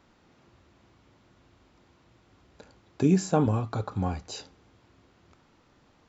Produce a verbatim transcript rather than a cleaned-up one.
ты сама как мать